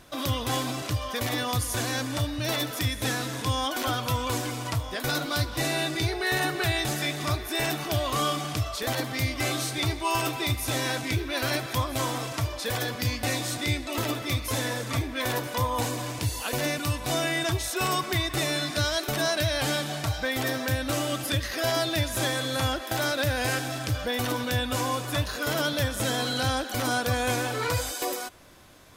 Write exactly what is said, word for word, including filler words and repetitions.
تمی آسمون منتی دل خوابمو دلر مگه نیمه منتی خاطر خواب چه بیگشتی بودی تبی به پامو چه بیگشتی بودی تبی به پام اگه رو قایرم شو بی دل داره بین منوت خال زلت داره بین منوت خال زلت داره